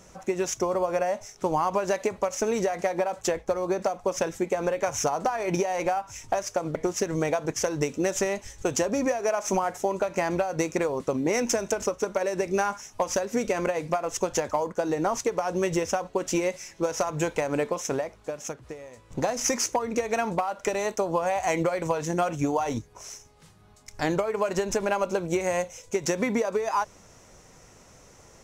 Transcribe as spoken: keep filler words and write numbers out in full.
के जो स्टोर वगैरह है तो वहां पर जाके पर्सनली जाके अगर आप चेक करोगे तो आपको सेल्फी कैमरे का ज्यादा आइडिया आएगा एज कम्पेयर टू सिर्फ मेगापिक्सल देखने से। तो जब भी अगर आप स्मार्टफोन का कैमरा देख रहे हो तो मेन सेंसर सबसे पहले देखना और सेल्फी कैमरा एक बार उसको चेकआउट कर लेना, उसके बाद में जैसा आपको चाहिए वैसा आप जो कैमरे को सिलेक्ट कर सकते हैं। गाइस सिक्स पॉइंट की अगर हम बात करें तो वह है एंड्रॉइड वर्जन और यूआई। एंड्रॉइड वर्जन से मेरा मतलब ये है कि जब भी अभी